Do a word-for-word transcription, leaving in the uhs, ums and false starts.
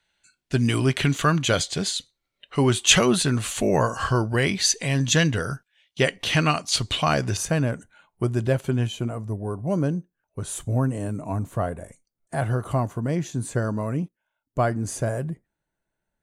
The newly confirmed justice, who was chosen for her race and gender, yet cannot supply the Senate with the definition of the word woman, was sworn in on Friday. At her confirmation ceremony, Biden said,